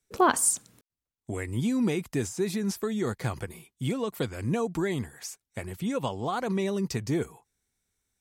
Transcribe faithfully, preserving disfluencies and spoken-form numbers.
Plus, when you make decisions for your company, you look for the no-brainers. And if you have a lot of mailing to do,